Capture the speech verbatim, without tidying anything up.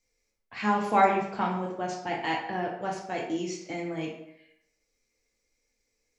how far you've come with West by E uh, West by East and, like